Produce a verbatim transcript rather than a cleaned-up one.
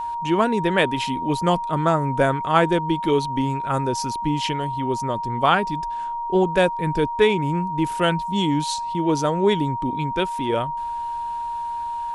Giovanni de' Medici was not among them either because, being under suspicion, he was not invited, or that, entertaining different views, he was unwilling to interfere.